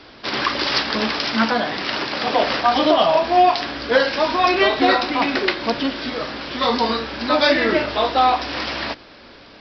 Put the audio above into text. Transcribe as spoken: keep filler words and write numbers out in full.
中だね。外。外なの？え、そこ入れてっていう。こっち？違う、もう中入れる。アウター。